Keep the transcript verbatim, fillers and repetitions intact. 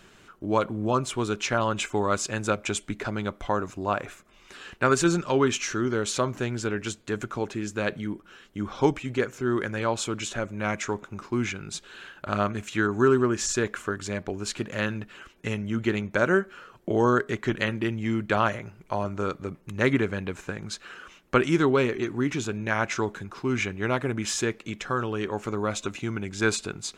what once was a challenge for us ends up just becoming a part of life. Now, this isn't always true. There are some things that are just difficulties that you you hope you get through, and they also just have natural conclusions. Um, if you're really, really sick, for example, this could end in you getting better, or it could end in you dying on the, the negative end of things. But either way, it reaches a natural conclusion. You're not going to be sick eternally or for the rest of human existence.